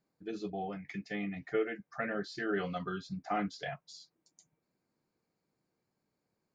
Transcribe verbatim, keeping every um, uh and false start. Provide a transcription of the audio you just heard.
visible and contain encoded printer serial numbers and timestamps.